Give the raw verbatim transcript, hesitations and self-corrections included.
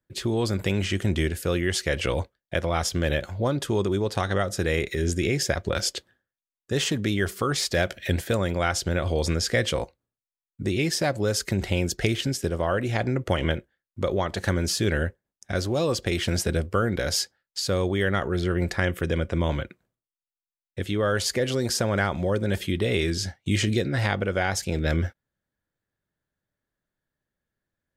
tools and things you can do to fill your schedule at the last minute, one tool that we will talk about today is the ASAP list. This should be your first step in filling last minute holes in the schedule. The ASAP list contains patients that have already had an appointment but want to come in sooner, as well as patients that have burned us, so we are not reserving time for them at the moment. If you are scheduling someone out more than a few days, you should get in the habit of asking them,